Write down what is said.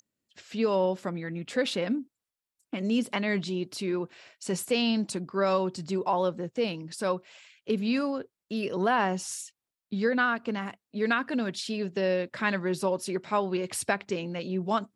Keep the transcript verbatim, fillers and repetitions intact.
fuel from your nutrition and needs energy to sustain, to grow, to do all of the things. So if you eat less, you're not going to, you're not going to achieve the kind of results that you're probably expecting that you want